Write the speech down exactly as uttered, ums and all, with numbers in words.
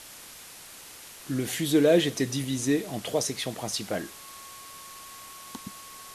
Le fuselage était divisé en trois sections principales.